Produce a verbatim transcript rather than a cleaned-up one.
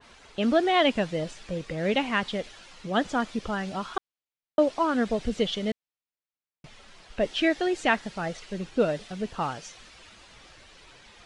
Emblematic of this, they buried a hatchet, once occupying a high, honorable position in but cheerfully sacrificed for the good of the cause.